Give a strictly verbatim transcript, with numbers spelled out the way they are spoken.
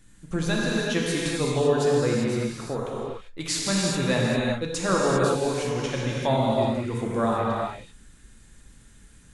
He presented the gypsy to the lords and ladies of the court, explaining to them the terrible misfortune which had befallen his beautiful bride.